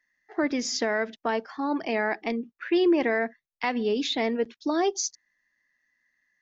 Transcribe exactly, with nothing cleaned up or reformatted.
The airport is served by Calm Air and Perimeter Aviation with flights to